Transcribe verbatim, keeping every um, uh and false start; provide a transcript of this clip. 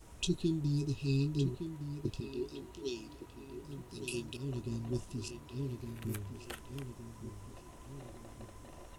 took him by the hand and took him by the tail and played, and came down again with the down again with the down again with the